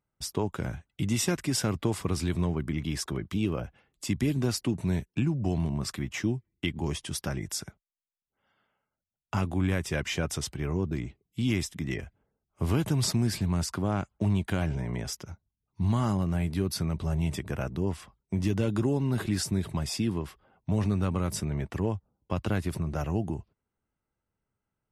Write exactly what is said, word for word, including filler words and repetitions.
Стока и десятки сортов разливного бельгийского пива теперь доступны любому москвичу и гостю столицы. А гулять и общаться с природой есть где. В этом смысле Москва — уникальное место. Мало найдется на планете городов, где до огромных лесных массивов можно добраться на метро, потратив на дорогу